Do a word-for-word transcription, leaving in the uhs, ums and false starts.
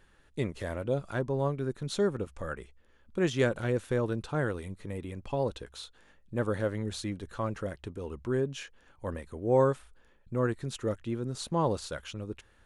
In Canada, I belong to the Conservative Party, but as yet I have failed entirely in Canadian politics, never having received a contract to build a bridge or make a wharf, nor to construct even the smallest section of the